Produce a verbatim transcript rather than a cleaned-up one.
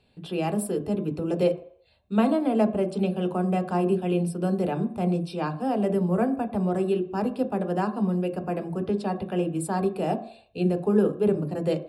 ஒன்றிய அரசு தெரிவித்துள்ளது. மனநல பிரச்சினைகள் கொண்ட கைதிகளின் சுதந்திரம் தன்னிச்சையாக அல்லது முரண்பட்ட முறையில் பறிக்கப்படுவதாக முன்வைக்கப்படும் குற்றச்சாட்டுகளை விசாரிக்க இந்த குழு விரும்புகிறது.